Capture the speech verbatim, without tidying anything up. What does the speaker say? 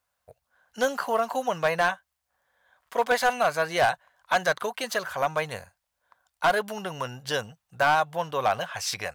नों खौरांखौ मोनबाय ना? प्रफेसार नार्जारिया आनजादखौ केनसेल खालामबायनो आरो बुंदोंमोन जों दा बन्द लानो हासिगोन।